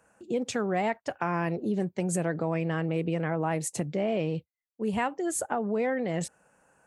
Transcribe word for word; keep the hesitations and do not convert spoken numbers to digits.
interact on even things that are going on maybe in our lives today, we have this awareness